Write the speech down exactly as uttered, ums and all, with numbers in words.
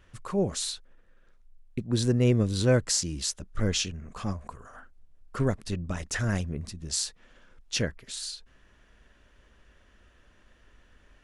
Of course, it was the name of Xerxes, the Persian conqueror, corrupted by time into this Cherkis.